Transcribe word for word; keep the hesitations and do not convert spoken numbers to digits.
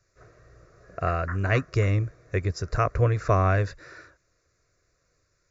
uh, night game against the top twenty-five.